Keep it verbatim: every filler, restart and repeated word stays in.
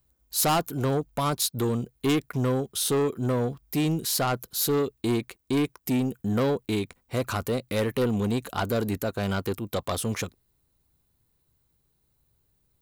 सात णव पांच दोन एक णव स णव तीन सात स एक एक तीन णव एक हें खातें एअरटेल मनीक आदार दिता काय ना तें तूं तपासूंक शकता?